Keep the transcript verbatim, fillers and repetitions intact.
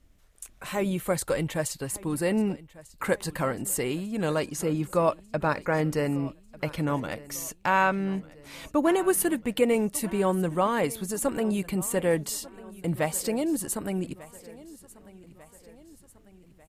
how you first got interested, I suppose, in cryptocurrency. You know, like you say, you've got a background in economics. Um, but when it was sort of beginning to be on the rise, was it something you considered investing in? Was it something that you...